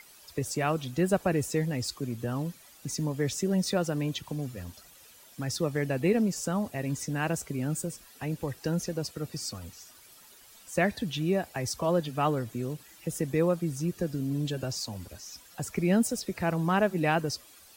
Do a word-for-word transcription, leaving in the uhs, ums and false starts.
especial de desaparecer na escuridão e se mover silenciosamente como o vento. Mas sua verdadeira missão era ensinar às crianças a importância das profissões. Certo dia, a escola de Valorville recebeu a visita do Ninja das Sombras. As crianças ficaram maravilhadas